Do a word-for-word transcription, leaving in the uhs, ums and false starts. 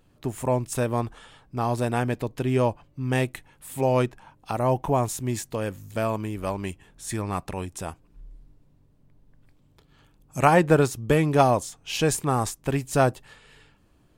tú front seven, naozaj najmä to trio Mac, Floyd a Roquan Smith, to je veľmi, veľmi silná trojica. Riders Bengals šestnásť tridsať.